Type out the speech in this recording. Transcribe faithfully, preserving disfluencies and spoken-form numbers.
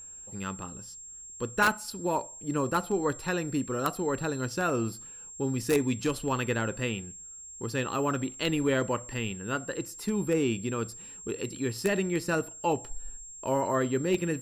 Buckingham Palace. But that's what, you know, that's what we're telling people, or that's what we're telling ourselves when we say we just want to get out of pain. We're saying, I want to be anywhere but pain. And that it's too vague, you know, it's, it's you're setting yourself up, or, or you're making it